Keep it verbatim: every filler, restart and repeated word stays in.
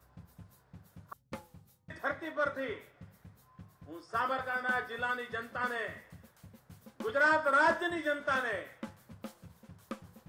ધરતી પરથી હું સાબરકાંઠા જિલ્લાની જનતાને, ગુજરાત રાજ્યની જનતાને